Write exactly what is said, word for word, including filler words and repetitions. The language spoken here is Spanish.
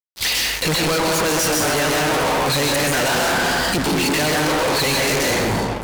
El juego fue desarrollado por Hey Canada y publicado por Hey Tecmo.